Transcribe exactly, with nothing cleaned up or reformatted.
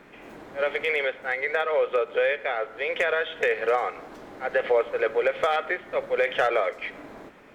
ترافیک نیمه سنگین در آزادراه قزوین کرج تهران، حد فاصله پل فرقی است تا پل کلاک.